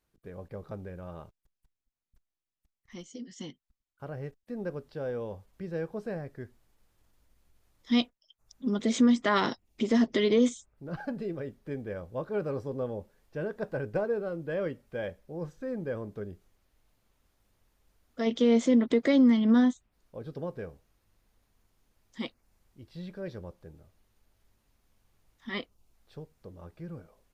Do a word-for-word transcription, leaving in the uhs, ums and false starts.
ってわけわかんねえな。はい、すいません。腹減ってんだこっちはよ。ピザよこせ早く。はい。お待たせしました。ピザハットリです。なんで今言ってんだよ。わかるだろそんなもん。じゃなかったら誰なんだよ一体。遅えんだよ本当に。お会計せんろっぴゃくえんになります。あ、ちょっと待てよ。はい。いちじかん以上待ってんだ。はい。ちょっと負けろよ。